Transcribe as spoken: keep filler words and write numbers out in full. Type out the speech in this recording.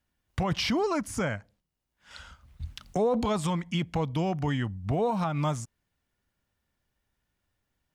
Почули це? Образом і подобою Бога нас